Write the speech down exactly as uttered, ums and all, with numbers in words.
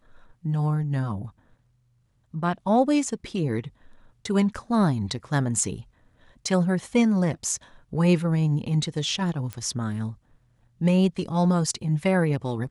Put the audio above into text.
nor know, but always appeared to incline to clemency, till her thin lips, wavering into the shadow of a smile, made the almost invariable